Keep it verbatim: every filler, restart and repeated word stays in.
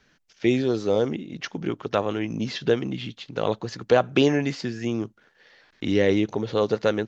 fez o exame e descobriu que eu tava no início da meningite. Então ela conseguiu pegar bem no iniciozinho. E aí começou a dar o tratamento